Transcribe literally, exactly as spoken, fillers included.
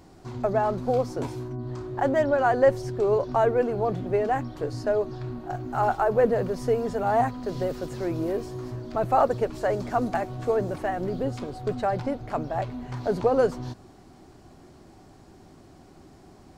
around horses. And then when I left school, I really wanted to be an actress. So uh, I went overseas and I acted there for three years. My father kept saying, come back, join the family business, which I did come back, as well as